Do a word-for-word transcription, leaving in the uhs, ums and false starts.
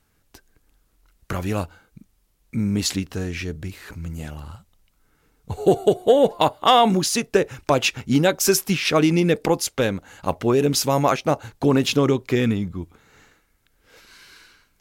Pravila, myslíte, že bych měla? Ho, ho, ho, haha, musíte, pač jinak se z té šaliny neprocpem a pojedem s váma až na konečno do Koenigu.